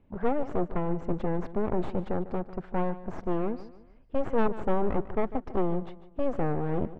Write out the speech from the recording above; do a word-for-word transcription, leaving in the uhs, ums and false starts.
Rehearsal time, said Jasper, as she jumped up to fly up the stairs. He's handsome, at perfect age. He's all right.